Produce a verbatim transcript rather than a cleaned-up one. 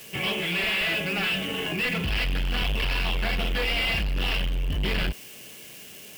Nigga back the top out, that's a big ass